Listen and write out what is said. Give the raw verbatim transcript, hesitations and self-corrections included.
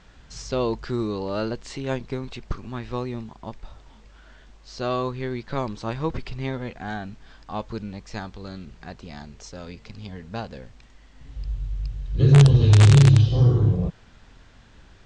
So cool. Uh, let's see, I'm going to put my volume up. So here he comes. I hope you can hear it, and I'll put an example in at the end so you can hear it better.